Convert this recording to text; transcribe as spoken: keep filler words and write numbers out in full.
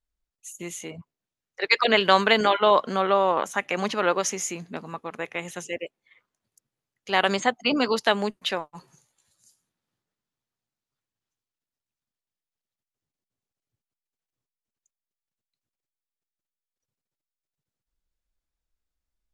Sí, sí. Creo que con el nombre no lo no lo saqué mucho, pero luego sí, sí, luego me acordé que es esa serie. Claro, a mí esa actriz me gusta mucho.